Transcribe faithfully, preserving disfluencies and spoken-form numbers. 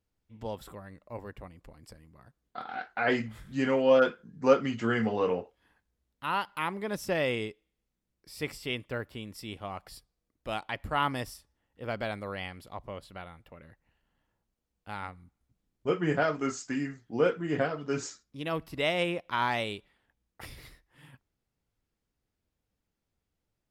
capable of scoring over twenty points anymore. I, I you know what? Let me dream a little. I, I'm going to say sixteen thirteen Seahawks, but I promise if I bet on the Rams, I'll post about it on Twitter. Um, Let me have this, Steve. Let me have this. You know, today I